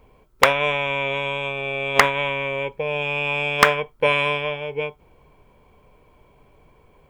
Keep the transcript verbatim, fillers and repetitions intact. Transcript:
Ba ba ba ba.